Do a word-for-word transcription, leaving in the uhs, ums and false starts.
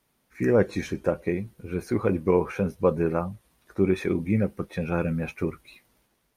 Chwila ciszy takiej, że słychać było chrzęst badyla, który się ugina pod ciężarem jaszczurki.